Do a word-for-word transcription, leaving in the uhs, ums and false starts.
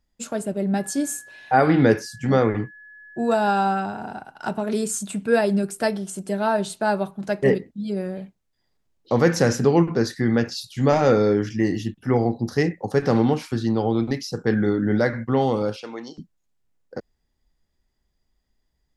je crois qu'il s'appelle Mathis, Ah oui, Mathis Dumas, oui. ou à, à parler si tu peux à Inoxtag, et cetera. Je sais pas, avoir contact avec Et lui. euh. en fait, c'est assez drôle parce que Mathis Dumas, euh, je l'ai, j'ai pu le rencontrer. En fait, à un moment, je faisais une randonnée qui s'appelle le, le lac Blanc euh, à Chamonix.